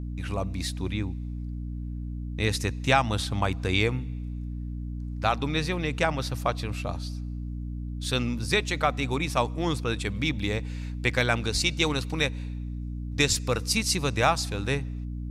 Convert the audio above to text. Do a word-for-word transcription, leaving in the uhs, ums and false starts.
ești la bisturiu, ne este teamă să mai tăiem, dar Dumnezeu ne cheamă să facem și asta. Sunt zece categorii sau unsprezece în Biblie pe care le-am găsit eu, ne spune: despărțiți-vă de astfel de